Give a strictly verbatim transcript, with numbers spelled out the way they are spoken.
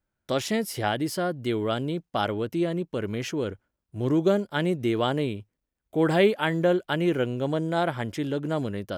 तशेंच ह्या दिसा देवळांनी पार्वती आनी परमेश्वर, मुरुगन आनी देवानई, कोढाई आंडल आनी रंगमन्नार हांचीं लग्नां मनयतात.